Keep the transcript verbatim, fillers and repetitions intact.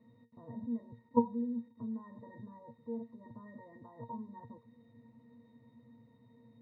Esimerkiksi Pugliese on määritellyt näin tiedettyjen taidojen tai ominaisuuksien